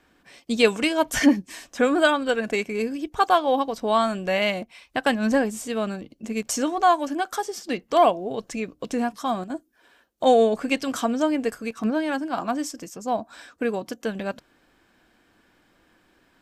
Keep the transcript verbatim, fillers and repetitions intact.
이게 우리 같은 젊은 사람들은 되게 그게 힙하다고 하고 좋아하는데 약간 연세가 있으시면은 되게 지저분하다고 생각하실 수도 있더라고. 어떻게, 어떻게 생각하면은? 어, 어, 그게 좀 감성인데 그게 감성이라 생각 안 하실 수도 있어서. 그리고 어쨌든 우리가